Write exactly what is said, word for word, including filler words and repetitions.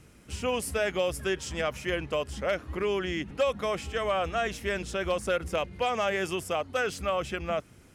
szóstego stycznia w święto Trzech Króli do kościoła Najświętszego Serca Pana Jezusa też na osiemnastej.